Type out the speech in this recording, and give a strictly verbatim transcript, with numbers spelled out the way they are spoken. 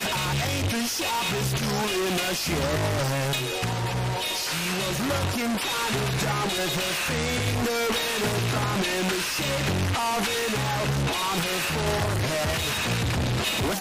I ain't the sharpest tool in the shed. She was looking kind of dumb with her finger and her thumb in the shape of an L on her forehead.